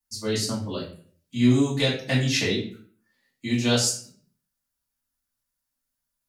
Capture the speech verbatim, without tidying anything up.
It's very simple. Like you get any shape, you just